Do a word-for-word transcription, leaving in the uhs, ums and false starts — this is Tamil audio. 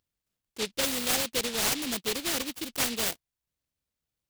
குப்பை இல்லாத தெருவா நம்ம தெருவை அறிவிச்சிருக்காங்க.